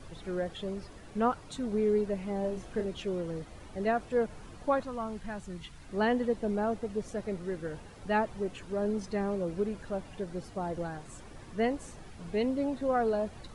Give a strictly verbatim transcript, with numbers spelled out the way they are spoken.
directions, not to weary the hands prematurely, and after quite a long passage, landed at the mouth of the second river, that which runs down a woody cleft of the spyglass. Thence, bending to our left,